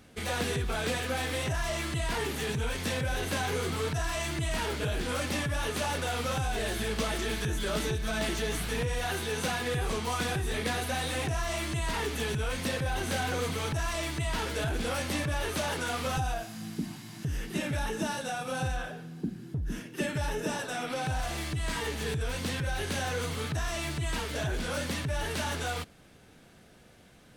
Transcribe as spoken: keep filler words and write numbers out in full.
Поверь мне, дай мне тянуть тебя за руку, дай мне вдохнуть тебя заново. Если плачешь ты, слезы твои чистые, а слезами умою всех остальных. Дай мне тянуть тебя за руку, дай мне вдохнуть тебя заново. Тебя заново, тебя заново. Дай мне тянуть тебя за руку, дай мне вдохнуть тебя заново.